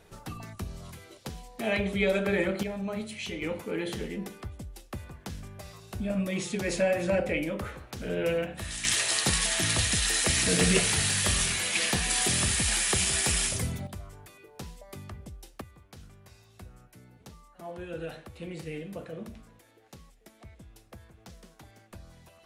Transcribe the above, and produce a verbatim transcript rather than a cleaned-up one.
Herhangi bir yara bere yok. Yanma hiçbir şey yok. Öyle söyleyeyim. Yanma hissi vesaire zaten yok. Ee, şöyle bir kabloyu da temizleyelim bakalım.